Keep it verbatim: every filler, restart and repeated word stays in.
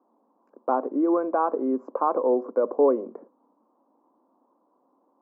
But even that is part of the point.